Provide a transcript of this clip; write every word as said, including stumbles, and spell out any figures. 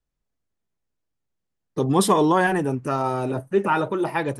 طب ما شاء الله، يعني ده انت لفيت على كل حاجة